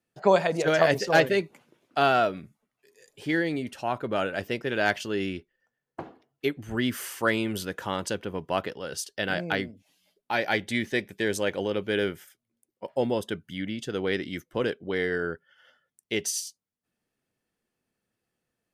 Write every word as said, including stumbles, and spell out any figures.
Go ahead. Yeah, so tell I, th- me, I think um, hearing you talk about it, I think that it actually it reframes the concept of a bucket list, and I, mm. I, I, I do think that there's like a little bit of almost a beauty to the way that you've put it, where it's